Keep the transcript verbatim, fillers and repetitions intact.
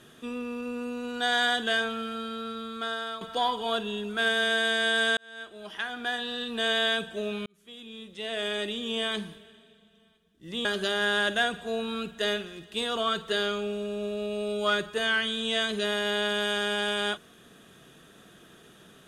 إنا لما طغى الماء حملناكم في الجارية لها لكم تذكرة وتعيها